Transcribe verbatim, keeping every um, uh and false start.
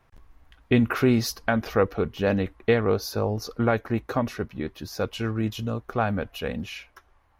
Increased anthropogenic aerosols likely contribute to such a regional climate change.